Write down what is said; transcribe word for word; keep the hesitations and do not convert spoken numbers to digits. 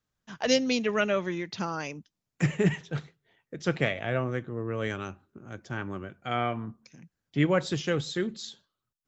I didn't mean to run over your time. It's okay. I don't think we're really on a, a time limit. Um, okay. Do you watch the show Suits?